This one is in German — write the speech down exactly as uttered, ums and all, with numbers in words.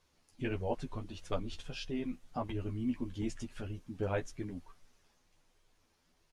Ihre Worte konnte ich zwar nicht verstehen, aber ihre Mimik und Gestik verrieten bereits genug.